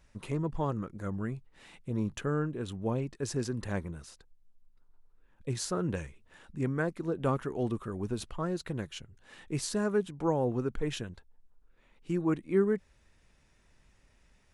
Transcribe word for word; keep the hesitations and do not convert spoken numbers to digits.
came upon Montgomery, and he turned as white as his antagonist. A Sunday, the immaculate Doctor Oldacre with his pious connection, a savage brawl with a patient. He would irritate